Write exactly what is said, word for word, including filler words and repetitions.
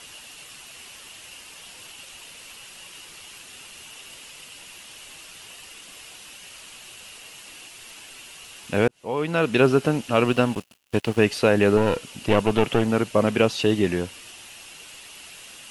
Evet, o oyunlar biraz zaten harbiden bu Path of Exile ya da Diablo dört oyunları bana biraz şey geliyor.